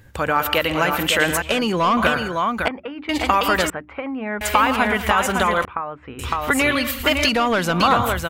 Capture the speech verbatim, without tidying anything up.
put off getting life insurance any longer. Any longer. An agent offered us a ten-year, five hundred thousand dollars policy for nearly fifty dollars a month.